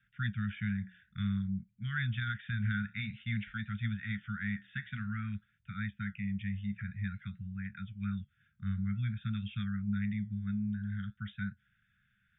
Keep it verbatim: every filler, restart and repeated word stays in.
free throw shooting. Um, Marion Jackson had eight huge free throws. He was eight for eight, six in a row to ice that game. Jay Heath had hit a couple late as well. Um, I believe the Sun Devils shot around ninety-one point five percent